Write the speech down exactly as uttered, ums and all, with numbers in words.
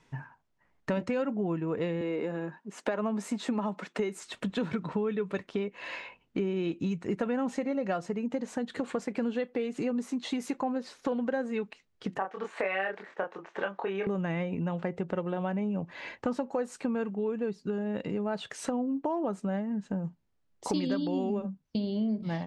Então eu tenho orgulho, eh eh, espero não me sentir mal por ter esse tipo de orgulho, porque e e e também não seria legal, seria interessante que eu fosse aqui no G-Pace e eu me sentisse como eu estou no Brasil, que que tá tudo certo, que tá tudo tranquilo, né, e não vai ter problema nenhum. Então são coisas que eu me orgulho, eh, eu acho que são boas, né, essa comida boa, Sim, sim. né.